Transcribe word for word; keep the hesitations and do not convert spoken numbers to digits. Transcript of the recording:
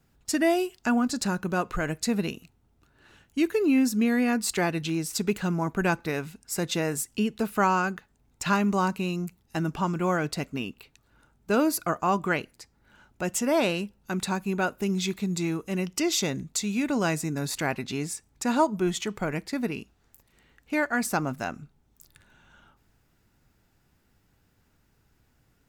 Today, I want to talk about productivity. You can use myriad strategies to become more productive, such as Eat the Frog, time blocking, and the Pomodoro technique. Those are all great. But today, I'm talking about things you can do in addition to utilizing those strategies to help boost your productivity. Here are some of them.